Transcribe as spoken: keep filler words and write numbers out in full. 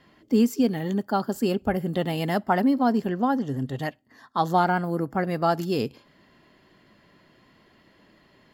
தேசிய நலனுக்காக செயல்படுகின்றன என பழமைவாதிகள் வாதிடுகின்றனர். அவ்வாறான ஒரு பழமைவாதியே